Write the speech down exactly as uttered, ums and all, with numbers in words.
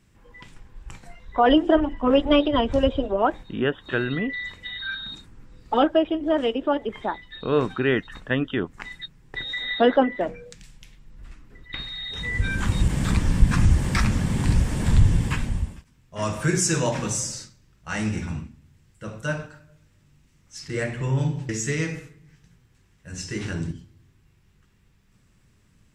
Calling from COVID nineteen isolation ward. Yes, tell me. All patients are ready for discharge. Oh, great. Thank you. Welcome, sir. और फिर से वापस आएंगे हम. तब तक stay at home, stay safe and stay healthy.